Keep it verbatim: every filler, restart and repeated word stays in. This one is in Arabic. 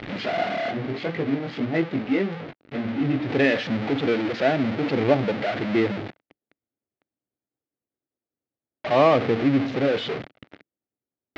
مش انا كنت فاكر ان انا في نهايه الجيم كان ايدي بتترعش من كتر اللي فاهم من كتر الرهبه بتاعت الجيم. اه كانت ايدي بتترعش.